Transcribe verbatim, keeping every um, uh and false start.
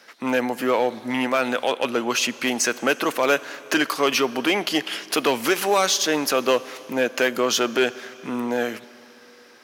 Mówiła o minimalnej odległości pięćset metrów, ale tylko chodzi o budynki. Co do wywłaszczeń, co do tego, żeby